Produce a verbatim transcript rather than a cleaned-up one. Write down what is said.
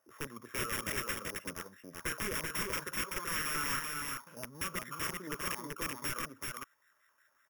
fondute sulla per cui è un modo più facile di fare